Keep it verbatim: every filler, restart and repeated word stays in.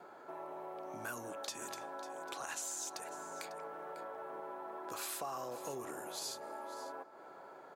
melted plastic, the foul odors